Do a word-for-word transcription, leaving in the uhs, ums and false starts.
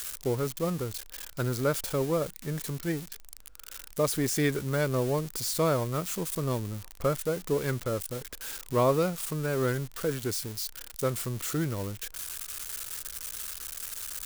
or has blundered, and has left her work incomplete. Thus we see that men are wont to style natural phenomena, perfect or imperfect, rather from their own prejudices than from true knowledge.